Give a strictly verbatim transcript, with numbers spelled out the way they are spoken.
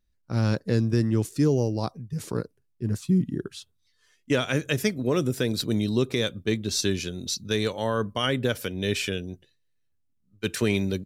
uh, and then you'll feel a lot different in a few years. Yeah, I, I think one of the things when you look at big decisions, they are by definition between the,